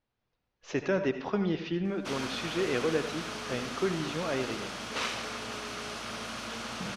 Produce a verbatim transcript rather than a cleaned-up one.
C'est un des premiers films dont le sujet est relatif à une collision aérienne.